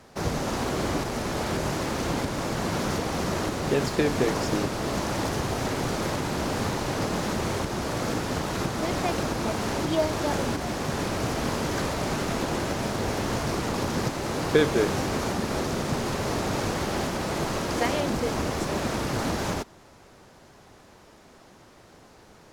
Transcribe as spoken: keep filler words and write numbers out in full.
Jetzt fehlt Pixel. Hier, da unten. Pipix. Sei ein Pipix.